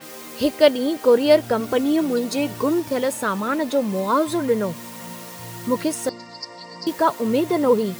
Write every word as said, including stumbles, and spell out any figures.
हिक ॾींहुं कोरियर कंपनीअ मुंहिंजे गुम थियल सामान जो मुआवज़ो ॾिनो। मूंखे सच्ची का उमेद न हुई।